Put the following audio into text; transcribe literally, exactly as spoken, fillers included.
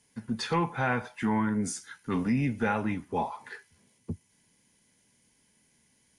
The towpath joins the Lee Valley Walk.